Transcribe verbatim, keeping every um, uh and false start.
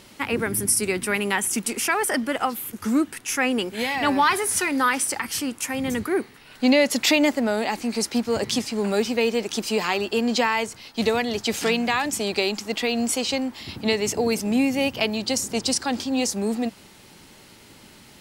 Abrams in studio joining us to do, show us a bit of group training. Yeah. Now, why is it so nice to actually train in a group? You know, it's a trend at the moment, I think, because people, it keeps people motivated, it keeps you highly energized. You don't want to let your friend down, so you go into the training session. You know, there's always music, and you just, there's just continuous movement.